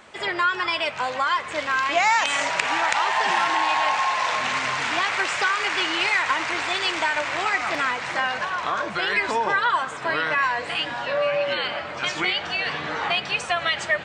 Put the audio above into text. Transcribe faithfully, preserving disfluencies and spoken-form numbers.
You are nominated a lot tonight. Yes. And you are also nominated, yeah, for Song of the Year. I'm presenting that award tonight, so oh, very fingers cool. crossed for We're, you guys. Thank you very much. And thank you, thank you so much for